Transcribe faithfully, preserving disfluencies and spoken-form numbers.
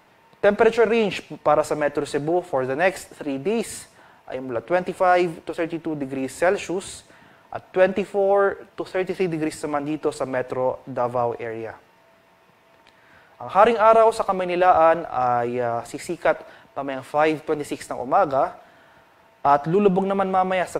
Temperature range para sa Metro Cebu for the next three days ay mula twenty-five to thirty-two degrees Celsius at twenty-four to thirty-three degrees naman dito sa Metro Davao area. Ang haring araw sa Kamaynilaan ay uh, sisikat pamayang five twenty-six ng umaga at lulubog naman mamaya sa